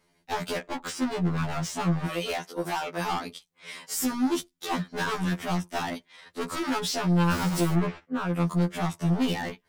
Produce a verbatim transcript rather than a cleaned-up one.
ökar också närvaro, samhörighet och välbehag. Så mycket när andra pratar, då kommer de känna att de lyssnar och de kommer prata mer.